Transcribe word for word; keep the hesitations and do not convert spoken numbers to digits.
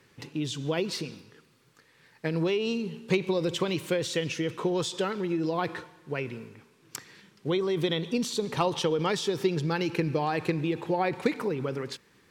is waiting. And we, people of the twenty-first century, of course, don't really like waiting. We live in an instant culture where most of the things money can buy can be acquired quickly, whether it's